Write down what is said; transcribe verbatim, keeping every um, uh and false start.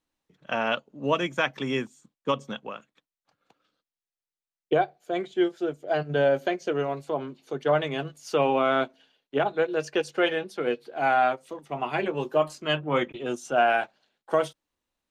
Uh, what exactly is God's Network? Yeah, thanks, Yusuf, and uh, thanks everyone from for joining in. So uh, yeah, let, let's get straight into it. Uh, from, from a high level, God's Network is uh, cross